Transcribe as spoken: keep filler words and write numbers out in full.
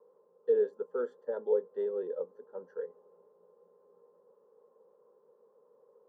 It is the first tabloid daily of the country.